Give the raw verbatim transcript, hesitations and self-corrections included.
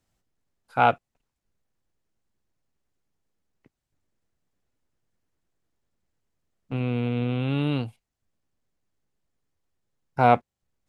ครับอืมครับ